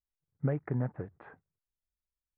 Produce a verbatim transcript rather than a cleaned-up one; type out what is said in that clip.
Make an effort.